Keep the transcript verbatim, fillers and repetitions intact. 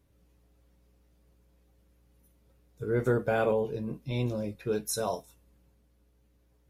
The river battled inanely to itself.